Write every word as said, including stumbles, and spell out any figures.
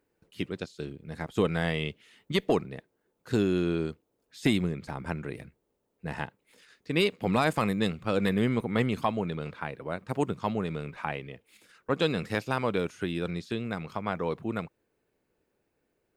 คิดว่าจะซื้อนะครับส่วนในญี่ปุ่นเนี่ยคือ สี่หมื่นสามพัน เหรียญนะฮะทีนี้ผมเล่าให้ฟังนิดนึงเพราะในนี้ไม่ไม่มีข้อมูลในเมืองไทยแต่ว่าถ้าพูดถึงข้อมูลในเมืองไทยเนี่ยรถยนต์อย่าง Tesla Model ทรีตอนนี้ซึ่งนำเข้ามาโดยผู้นำ